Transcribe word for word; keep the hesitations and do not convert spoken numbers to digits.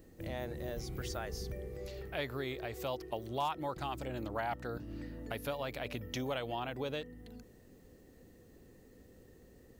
and as precise. I agree. I felt a lot more confident in the Raptor. I felt like I could do what I wanted with it.